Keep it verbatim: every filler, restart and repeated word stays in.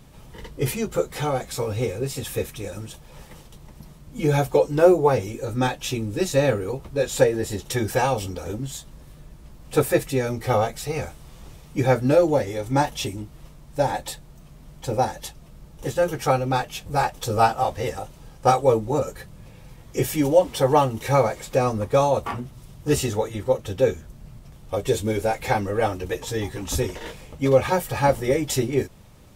If you put coax on here, this is fifty ohms, you have got no way of matching this aerial, let's say this is two thousand ohms, to fifty ohm coax here. You have no way of matching that to that. It's no good trying to match that to that up here. That won't work. If you want to run coax down the garden, this is what you've got to do. I've just moved that camera around a bit so you can see. You will have to have the A T U